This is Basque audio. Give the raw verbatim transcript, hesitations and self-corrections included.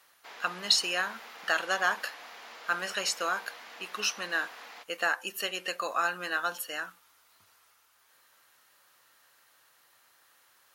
Amnesia, dardarak, amesgaiztoak, ikusmena eta hitz egiteko ahalmena galtzea.